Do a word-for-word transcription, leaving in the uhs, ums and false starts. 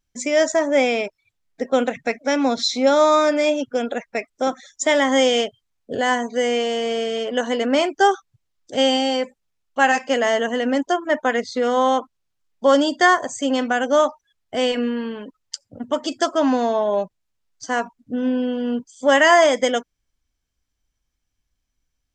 sido esas de, de con respecto a emociones y con respecto, o sea, las de las de los elementos, eh, para que la de los elementos me pareció bonita, sin embargo, em, un poquito como, o sea, mm, fuera de, de lo